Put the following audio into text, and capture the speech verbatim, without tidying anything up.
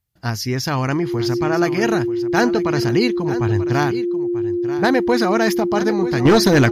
Así es ahora mi fuerza para la guerra, tanto para salir como para entrar. Dame pues ahora esta parte montañosa de la